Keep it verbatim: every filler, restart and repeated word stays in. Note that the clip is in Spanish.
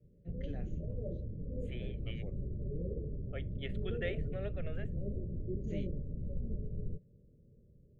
Un clásico. Sí. Y, oye, ¿y School Days? ¿No lo conoces? Sí.